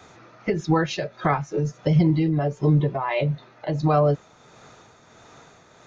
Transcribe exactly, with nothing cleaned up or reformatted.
His worship crosses the Hindu-Muslim divide, as well as